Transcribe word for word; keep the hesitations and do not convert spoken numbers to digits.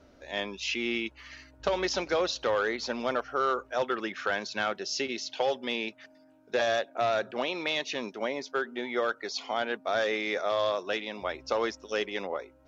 and she told me some ghost stories. And one of her elderly friends, now deceased, told me that uh, Dwayne Mansion, Dwaynesburg, New York, is haunted by a uh, lady in white. It's always the lady in white.